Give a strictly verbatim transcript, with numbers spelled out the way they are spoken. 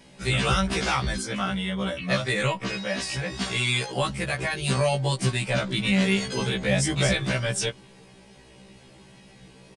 Vero. Ma anche da mezze maniche volendo. È vero. Potrebbe essere. E, o anche da cani robot dei carabinieri. Potrebbe essere. Sempre mezze